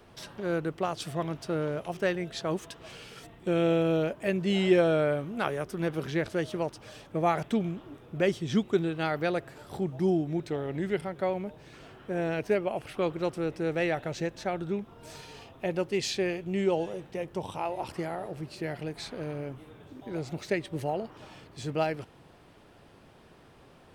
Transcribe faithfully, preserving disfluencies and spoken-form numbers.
De plaatsvervangend uh, afdelingshoofd. Uh, en die, uh, nou ja, toen hebben we gezegd, weet je wat, we waren toen een beetje zoekende naar welk goed doel moet er nu weer gaan komen. Uh, toen hebben we afgesproken dat we het uh, W H K Z zouden doen. En dat is uh, nu al, ik denk toch gauw acht jaar of iets dergelijks. Uh, dat is nog steeds bevallen. Dus we blijven